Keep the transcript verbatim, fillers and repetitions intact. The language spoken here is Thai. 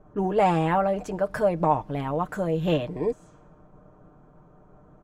รู้แล้วแล้วจริงๆก็เคยบอกแล้วว่าเคยเห็น